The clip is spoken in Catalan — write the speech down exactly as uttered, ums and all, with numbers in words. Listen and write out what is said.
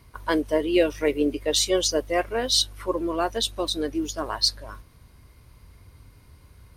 Anteriors reivindicacions de terres formulades pels nadius d'Alaska.